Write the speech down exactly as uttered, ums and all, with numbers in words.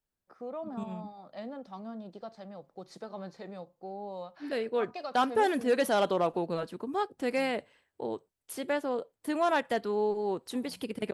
음. 그러면 애는 당연히 네가 재미없고 집에 가면 재미없고 근데 이걸 밖에가 남편은 되게 재밌으니까. 잘하더라고. 그래가지고 막 응. 되게, 어, 집에서 등원할 때도 응. 준비시키기 되게